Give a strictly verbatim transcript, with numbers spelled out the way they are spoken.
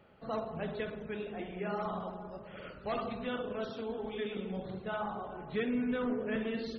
صفها شف الأيام فقد الرسول المختار جن وإنس